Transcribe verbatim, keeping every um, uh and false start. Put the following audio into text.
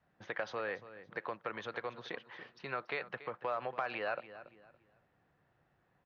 en este caso de, de con permisos de conducir, sino que después podamos validar